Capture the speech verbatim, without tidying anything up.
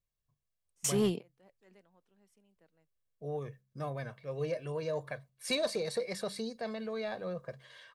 Bueno, Sí, Entonces, el de nosotros es sin internet. uy, no, bueno, lo voy a, lo voy a buscar. Sí o sí, eso, eso sí también lo voy a, lo voy a buscar.